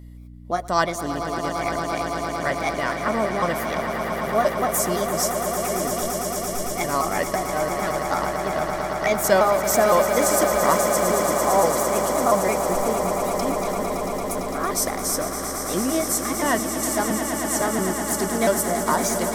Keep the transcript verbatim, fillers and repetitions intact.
What thought is leading me to write that down? How do I want to feel? What what seems true? And I'll write that down. You know. And so so this is a process of evolve. It can evolve very quickly and it's a process. So maybe it's I got seven seven sticky notes that I stick